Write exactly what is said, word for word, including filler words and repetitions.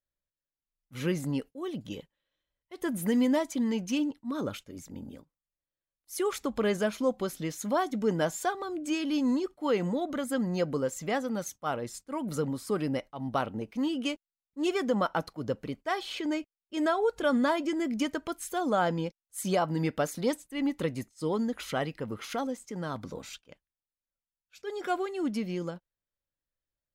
В жизни Ольги этот знаменательный день мало что изменил. Все, что произошло после свадьбы, на самом деле никоим образом не было связано с парой строк в замусоленной амбарной книге, неведомо откуда притащенной и наутро найденной где-то под столами с явными последствиями традиционных шариковых шалостей на обложке. Что никого не удивило.